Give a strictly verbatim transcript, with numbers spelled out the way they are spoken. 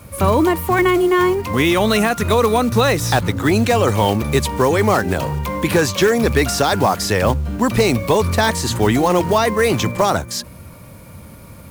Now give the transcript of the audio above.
Foam at four ninety-nine? We only had to go to one place. At the Green Geller home, it's Broe Martineau. Because during the big sidewalk sale, we're paying both taxes for you on a wide range of products.